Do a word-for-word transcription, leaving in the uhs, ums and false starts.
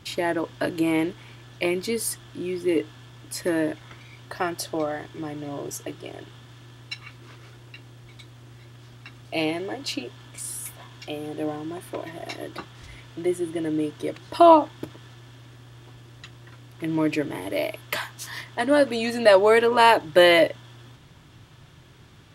shadow again and just use it to contour my nose again. And my cheeks. And around my forehead. This is going to make it pop. And more dramatic. I know I've been using that word a lot, but